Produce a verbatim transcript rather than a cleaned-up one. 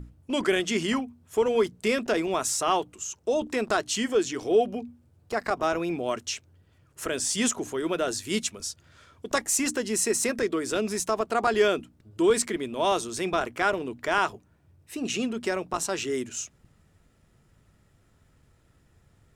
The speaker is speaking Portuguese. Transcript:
No Grande Rio, foram oitenta e um assaltos ou tentativas de roubo que acabaram em morte. Francisco foi uma das vítimas. O taxista de sessenta e dois anos estava trabalhando. Dois criminosos embarcaram no carro, fingindo que eram passageiros.